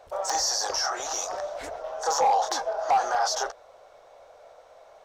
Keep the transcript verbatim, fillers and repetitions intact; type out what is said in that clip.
This is intriguing. The vault, my master